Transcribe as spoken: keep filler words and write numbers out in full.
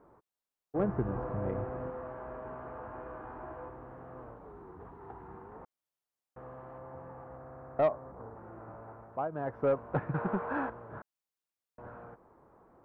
Coincidence to me. Oh, bye, Max Up.